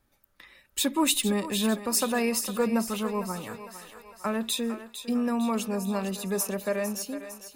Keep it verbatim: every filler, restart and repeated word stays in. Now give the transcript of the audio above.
Przypuśćmy, że posada jest godna pożałowania, ale czy inną można znaleźć bez referencji?